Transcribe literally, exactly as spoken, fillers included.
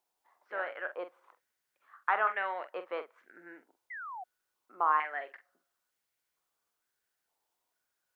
So yeah. it, it's, I don't know if it's my, like,